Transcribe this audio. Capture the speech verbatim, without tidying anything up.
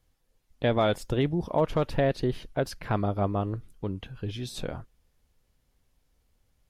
Er war als Drehbuchautor tätig, als Kameramann und Regisseur.